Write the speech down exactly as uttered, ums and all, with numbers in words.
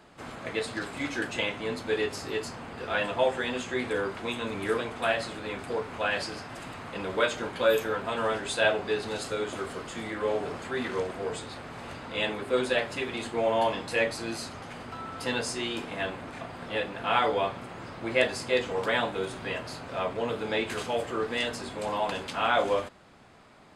I guess, your future champions, but it's it's uh, in the halter industry, their weanling and yearling classes are the important classes. In the Western Pleasure and Hunter Under Saddle business, those are for two-year-old and three-year-old horses. And with those activities going on in Texas, Tennessee, and in Iowa, we had to schedule around those events. Uh, one of the major halter events is going on in Iowa